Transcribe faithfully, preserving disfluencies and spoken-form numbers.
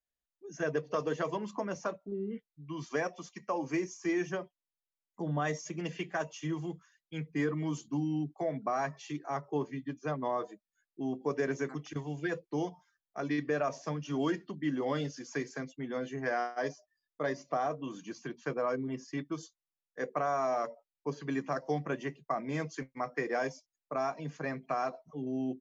Pois é, deputado, já vamos começar com um dos vetos que talvez seja o mais significativo em termos do combate à covid dezenove. O Poder Executivo vetou a liberação de oito bilhões e seiscentos milhões de reais para estados, Distrito Federal e municípios, é, para possibilitar a compra de equipamentos e materiais para enfrentar o